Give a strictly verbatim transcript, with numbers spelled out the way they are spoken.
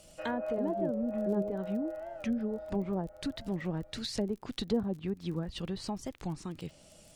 Interview, l'interview du jour. Bonjour à toutes, bonjour à tous à l'écoute de Radio Diois sur le cent sept virgule cinq F M.